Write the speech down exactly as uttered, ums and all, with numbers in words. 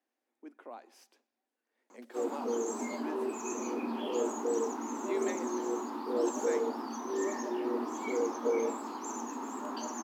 with Christ and come out with you may say